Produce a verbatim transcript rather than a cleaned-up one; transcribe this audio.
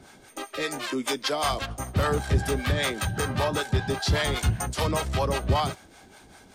and do your job. Earth is the name. Ben Baller did the chain. Turn off for the watch.